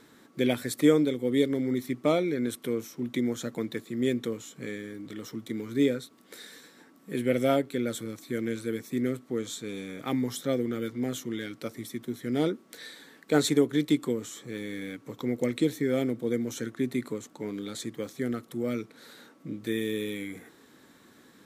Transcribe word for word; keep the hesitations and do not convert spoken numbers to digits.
de la gestión del gobierno municipal en estos últimos acontecimientos eh, de los últimos días. Es verdad que las asociaciones de vecinos pues, eh, han mostrado una vez más su lealtad institucional, que han sido críticos, eh, pues como cualquier ciudadano podemos ser críticos con la situación actual de